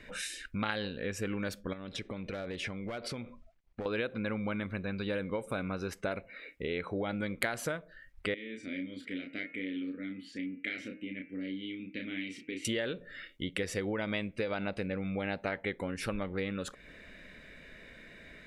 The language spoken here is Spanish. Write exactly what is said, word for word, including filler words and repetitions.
mal ese lunes por la noche contra Deshaun Watson. Podría tener un buen enfrentamiento Jared Goff, además de estar eh, jugando en casa, que sabemos que el ataque de los Rams en casa tiene por ahí un tema especial y que seguramente van a tener un buen ataque con Sean McVay en los